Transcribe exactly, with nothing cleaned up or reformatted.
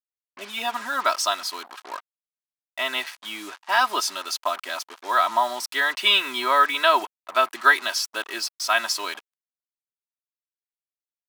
maybe you haven't heard about Sinusoid before. And if you have listened to this podcast before, I'm almost guaranteeing you already know about the greatness that is Sinusoid.